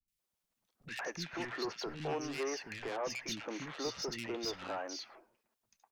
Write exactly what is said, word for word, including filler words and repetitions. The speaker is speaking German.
Als Zufluss des Bodensees gehört sie zum Flusssystem des Rheins.